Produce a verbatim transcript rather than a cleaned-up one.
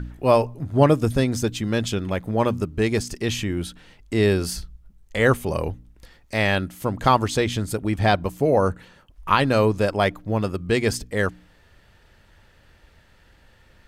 Well, one of the things that you mentioned, like one of the biggest issues is airflow. And from conversations that we've had before, I know that like one of the biggest air